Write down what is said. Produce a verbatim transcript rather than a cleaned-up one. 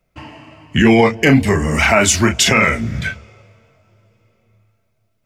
Your Emperor has returned.